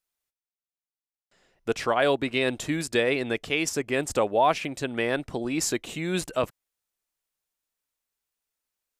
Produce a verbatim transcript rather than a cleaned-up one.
The trial began Tuesday in the case against a Washington man police accused of